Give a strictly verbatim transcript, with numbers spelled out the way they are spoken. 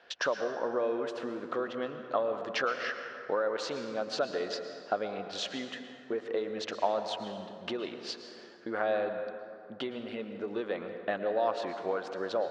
Trouble arose through the clergyman of the church where I was singing on Sundays, having a dispute with a Mister Osmond Gillies, who had given him the living, and a lawsuit was the result.